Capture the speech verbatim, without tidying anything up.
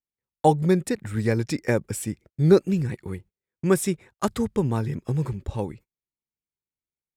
Augmented reality app ꯑꯁꯤ ꯉꯛꯅꯤꯡꯉꯥꯏ ꯑꯣꯏ꯫ ꯃꯁꯤ ꯑꯇꯣꯞꯄ ꯃꯥꯂꯦꯝ ꯑꯃꯒꯨꯝ ꯐꯥꯎꯏ꯫